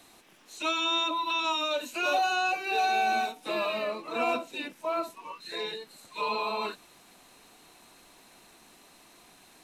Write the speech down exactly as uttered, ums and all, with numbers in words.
Со мной совета, братцы, послушать.